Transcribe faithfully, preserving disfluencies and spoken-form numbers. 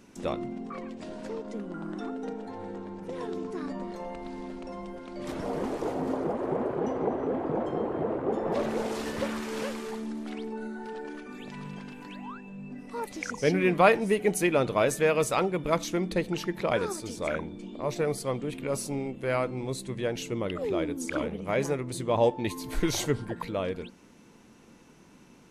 Done. Wenn du den weiten Weg ins Seeland reist, wäre es angebracht, schwimmtechnisch gekleidet zu sein. Ausstellungsraum durchgelassen werden, musst du wie ein Schwimmer gekleidet sein. Reisender, du bist überhaupt nicht für Schwimmen gekleidet.